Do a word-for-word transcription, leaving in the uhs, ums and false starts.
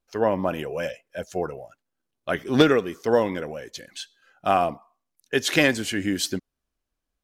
throwing money away at four to one, like literally throwing it away, James. Um, it's Kansas or Houston.